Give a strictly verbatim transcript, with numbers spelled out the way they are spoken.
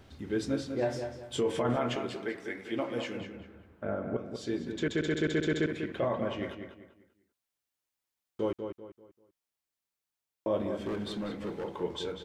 your business. Yes. So financial is a big thing. If you're not measuring, um, well, see, the two, two, two, two, two, two, two, if you can't measure your body, the famous American football coach says,